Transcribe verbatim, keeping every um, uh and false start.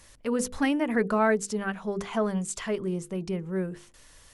It was plain that her guards did not hold Helen as tightly as they did Ruth.